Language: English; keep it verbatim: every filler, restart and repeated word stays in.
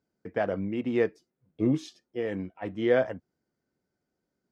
that immediate boost in idea and